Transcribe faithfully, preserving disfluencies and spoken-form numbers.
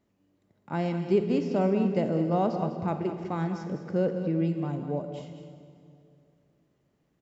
I am deeply sorry that a loss of public funds occurred during my watch